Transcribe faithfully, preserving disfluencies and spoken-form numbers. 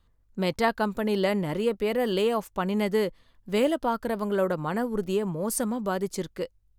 Meta கம்பெனில நெறைய பேர லே ஆஃப் பண்ணினது வேல பாக்கறவங்களோட மன உறுதிய மோசமா பாதிச்சிருக்கு.